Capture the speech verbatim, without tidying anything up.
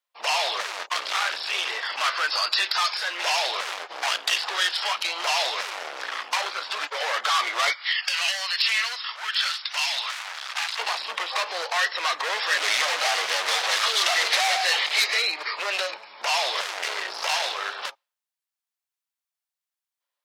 Baller. I've seen it. My friends on TikTok send baller. On Discord it's fucking baller. I was in Studio Origami, right? And all the channels were just baller. I showed my super supple art to my girlfriend. You don't got no damn girlfriend. I said, hey babe, when the baller is baller.